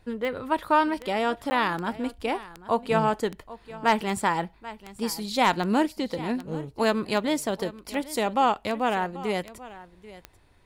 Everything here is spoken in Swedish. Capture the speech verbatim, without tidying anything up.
Det har varit skön vecka. Jag har tränat mycket. Och jag har typ verkligen så här. Det är så jävla mörkt ute nu. Och jag, jag blir så typ trött. Så jag bara, jag bara du vet.